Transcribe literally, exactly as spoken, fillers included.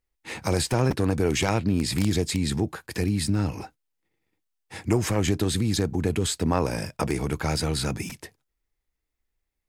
Ale stále to nebyl žádný zvířecí zvuk, který znal. Doufal, že to zvíře bude dost malé, aby ho dokázal zabít.